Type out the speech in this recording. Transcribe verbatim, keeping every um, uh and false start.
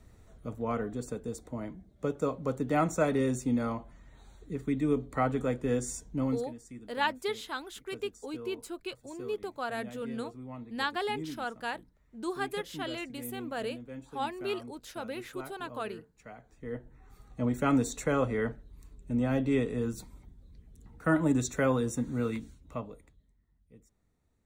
of water just at this point. But the but the downside is, you know, if we do a project like this, no one's going to see the benefit. রাজ্যের সাংস্কৃতিক ঐতিহ্যকে উন্নীত করার জন্য নাগাল্যান্ড সরকার দুই হাজার সালের ডিসেম্বরে হর্নবিল উৎসবের সূচনা করে। And we found this trail here, and the idea is currently this trail isn't really public.